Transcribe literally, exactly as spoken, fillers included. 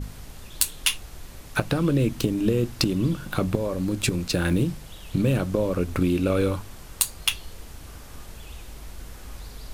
Atamo ni kin lee tim aboro mucung cani me aboro dwi loyo